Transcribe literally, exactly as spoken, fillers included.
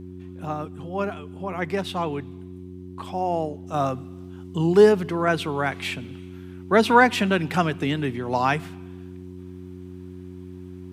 uh, what, what I guess I would call uh, lived resurrection. Resurrection doesn't come at the end of your life.